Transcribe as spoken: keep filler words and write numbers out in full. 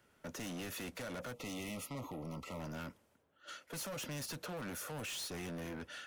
tio fick alla partier information om planerna. Försvarsminister Tolgfors säger nu